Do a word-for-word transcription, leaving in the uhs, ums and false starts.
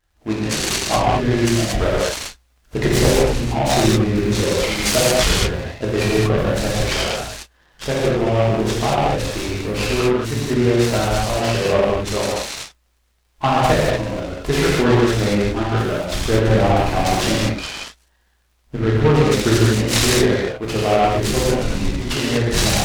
Weakness often expressed. The control can also be used as faster at the equipment exercise. Check the one with five speed for sure video style show results. On technical, this recording is made under spread out on change. The recording is produced in stereo, which allows the equipment to be each and every time.